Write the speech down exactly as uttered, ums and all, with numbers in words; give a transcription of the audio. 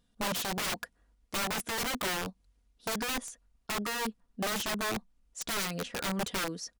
When she woke, there was the little girl, heedless, ugly, miserable, staring at her own toes.